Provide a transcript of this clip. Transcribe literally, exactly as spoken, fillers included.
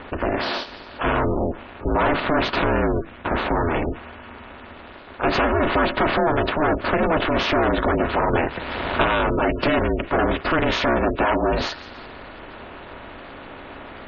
this. Um, my first time performing, I said my first performance where I pretty much was sure I was going to vomit. Um, I didn't, but I was pretty sure that that was